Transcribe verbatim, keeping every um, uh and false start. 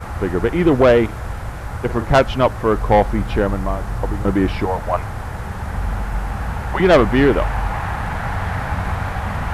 bigger. But either way, if we're catching up for a coffee, Chairman Maz, it's probably going to be a short one. We can have a beer though.